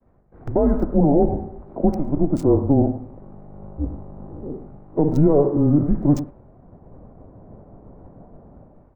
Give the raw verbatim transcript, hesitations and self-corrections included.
Знаю таку нагоду, хочу звернутися до Андрія Вікторовича.